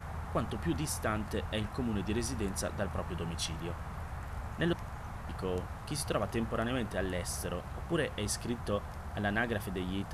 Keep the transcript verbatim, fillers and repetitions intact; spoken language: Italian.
quanto più distante è il comune di residenza dal proprio domicilio. Nello specifico, chi si trova temporaneamente all'estero oppure è iscritto all'anagrafe degli